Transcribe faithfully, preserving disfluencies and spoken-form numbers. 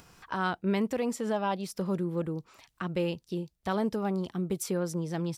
A mentoring se zavádí z toho důvodu, aby ti talentovaní, ambiciozní zaměstnanci